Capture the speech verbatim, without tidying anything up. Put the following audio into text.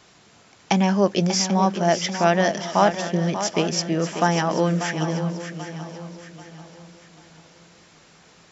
And I hope in this small, perhaps crowded, hot, humid space we will find our own freedom.